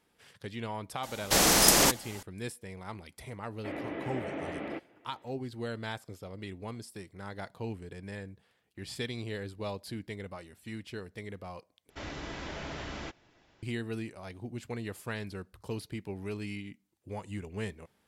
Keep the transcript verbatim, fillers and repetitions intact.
Because, you know, on top of that, like, quarantining from this thing, like, I'm like, damn, I really caught COVID. Like, I always wear a mask and stuff. I made one mistake. Now I got COVID. And then you're sitting here as well, too, thinking about your future or thinking about here really, like, who, which one of your friends or close people really want you to win.